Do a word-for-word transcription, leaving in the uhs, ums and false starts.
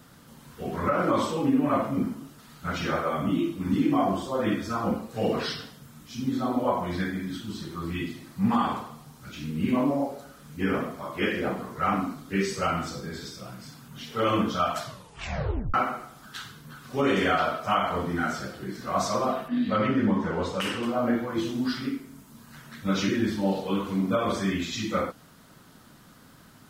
Opravljeno sto milijuna kuna. Znači, a da mi u njima u stvari znamo površno. Znači, mi znamo ovako iz neke diskusije kroz vijeće. Malo. Znači, mi imamo jedan paket, jedan program, pet stranica, deset stranica. Znači, to je ono čast. Koje je ta koordinacija tu izglasala, da vidimo te ostale programe koji su ušli. Znači, vidjeli smo, dalo se iščitati